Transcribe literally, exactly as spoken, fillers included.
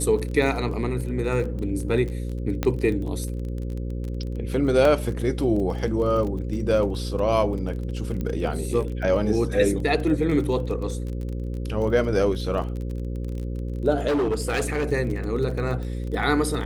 بس هو كده انا بامانه الفيلم ده بالنسبه لي من توب عشرة اصلا. الفيلم ده فكرته حلوه وجديده، والصراع وانك بتشوف الب... يعني بالظبط. الحيوان وتحس ازاي. انت قاعد طول الفيلم متوتر اصلا. هو جامد قوي الصراحه. لا حلو، بس عايز حاجه تاني يعني. اقول لك انا يعني انا مثلا